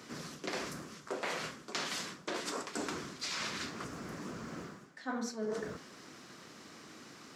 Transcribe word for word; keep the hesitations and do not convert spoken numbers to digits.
Comes with